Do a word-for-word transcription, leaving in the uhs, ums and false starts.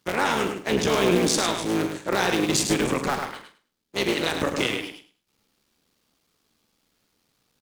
around enjoying himself and riding this beautiful car. Maybe a Lamborghini.